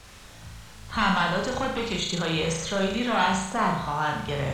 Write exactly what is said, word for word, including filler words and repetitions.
حملات خود به کشتی‌های اسرائیلی را از سر خواهند گرفت.